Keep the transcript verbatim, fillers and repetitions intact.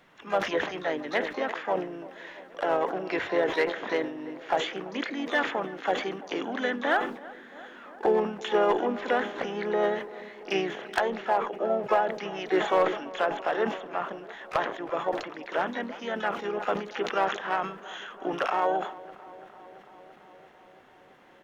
Wir sind ein Netzwerk von äh, ungefähr sechzehn verschiedenen Mitgliedern von verschiedenen E U-Ländern. Und äh, unsere Ziele ist einfach über die Ressourcen Transparenz zu machen, was überhaupt die Migranten hier nach Europa mitgebracht haben und auch